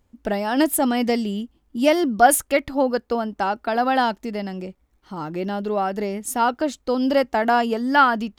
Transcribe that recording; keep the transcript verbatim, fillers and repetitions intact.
ಪ್ರಯಾಣದ್ ಸಮಯದಲ್ಲಿ ಎಲ್ಲ್ ಬಸ್ ಕೆಟ್ಟ್ ಹೋಗತ್ತೋ ಅಂತ ಕಳವಳ ಆಗ್ತಿದೆ ನಂಗೆ. ಹಾಗೇನಾದ್ರೂ ಆದ್ರೆ ಸಾಕಷ್ಟ್ ತೊಂದ್ರೆ, ತಡ ಎಲ್ಲ ಆದೀತು.